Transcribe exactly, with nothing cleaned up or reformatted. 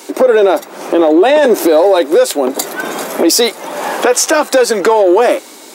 put it in a, in a landfill like this one, you see, that stuff doesn't go away.